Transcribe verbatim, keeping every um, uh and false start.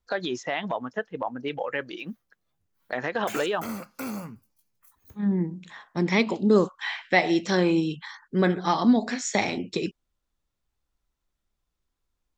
có gì sáng bọn mình thích thì bọn mình đi bộ ra biển. Bạn thấy có hợp lý không? Ừ, mình thấy cũng được. Vậy thì mình ở một khách sạn chỉ